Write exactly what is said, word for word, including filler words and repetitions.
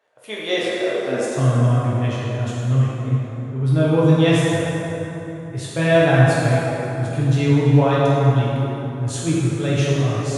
A few years ago, as time marking measured astronomically, it was no more than yesterday. This fair landscape was congealed white and bleak in a sweep of glacial ice.